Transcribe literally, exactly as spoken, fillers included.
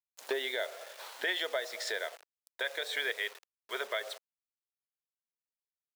There you go. There's your basic setup. That goes through the head with a bait spring.